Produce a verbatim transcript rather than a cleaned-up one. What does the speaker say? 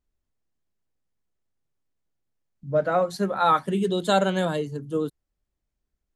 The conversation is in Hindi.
बताओ, सिर्फ आखिरी के दो चार रन है भाई, सिर्फ जो